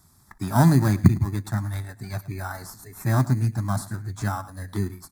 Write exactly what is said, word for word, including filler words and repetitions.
The only way people get terminated at the F B I is if they fail to meet the muster of the job and their duties.